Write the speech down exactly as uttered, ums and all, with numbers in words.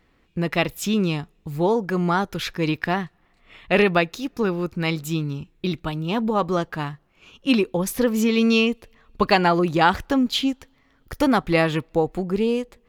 На картине «Волга, матушка-река» рыбаки плывут на льдине, или по небу облака, или остров зеленеет, по каналу яхта мчит, кто на пляже попу греет,